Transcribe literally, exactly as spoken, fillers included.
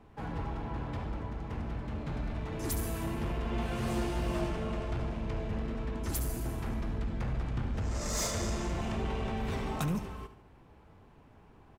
Ano?